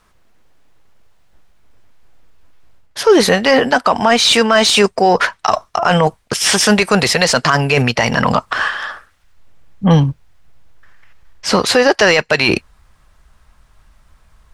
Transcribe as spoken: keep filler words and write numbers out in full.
そうですね。で、なんか毎週毎週こう、あ、あの、進んでいくんですよね、その単元みたいなのが。うん。そう、それだったらやっぱり